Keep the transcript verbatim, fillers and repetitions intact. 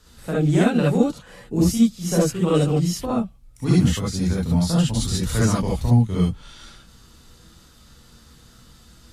familiale, la vôtre, aussi qui s'inscrit dans la grande histoire. Oui, mais je crois que c'est exactement ça. Je pense que c'est très important que